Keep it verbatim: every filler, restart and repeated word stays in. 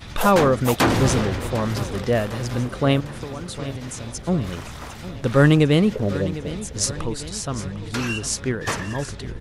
power of making visible forms of the dead has been claimed for one sort of incense only. The burning of any kind of incense is supposed to summon viewless spirits in multitudes.